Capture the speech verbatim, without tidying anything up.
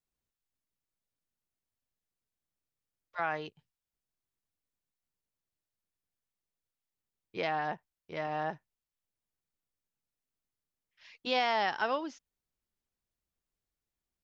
Right. Yeah. Yeah. Yeah. I've always